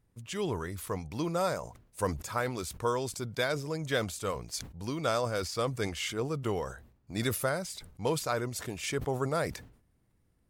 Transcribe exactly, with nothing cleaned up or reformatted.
Jewelry from Blue Nile. From timeless pearls to dazzling gemstones, Blue Nile has something she'll adore. Need it fast? Most items can ship overnight.